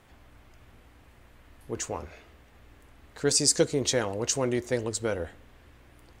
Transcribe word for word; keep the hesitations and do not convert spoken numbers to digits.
Which one? Chrissy's cooking channel. Which one do you think looks better?